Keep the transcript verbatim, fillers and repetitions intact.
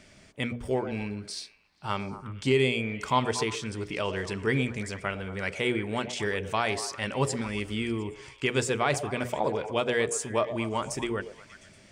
important um, getting conversations with the elders and bringing things in front of them and being like, hey, we want your advice. And ultimately, if you give us advice, we're going to follow it, whether it's what we want to do or